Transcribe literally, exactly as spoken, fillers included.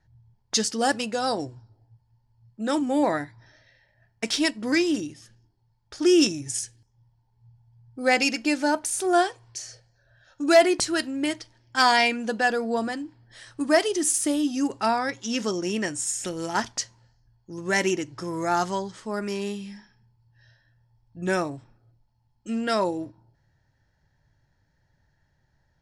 Just let me go. No more. I can't breathe. Please. Ready to give up, slut? Ready to admit I'm the better woman? Ready to say you are Evelina, slut? Ready to grovel for me? No. No.